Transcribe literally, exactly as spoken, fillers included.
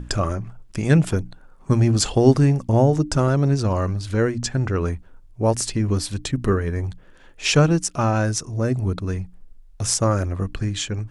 time, the infant, whom he was holding all the time in his arms very tenderly, whilst he was vituperating, shut its eyes languidly, a sign of repletion.